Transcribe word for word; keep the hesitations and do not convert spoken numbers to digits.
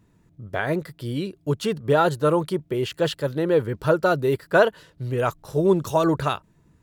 Bank की उचित ब्याज दरों की पेशकश करने में विफलता देख कर मेरा खून खौल उठा।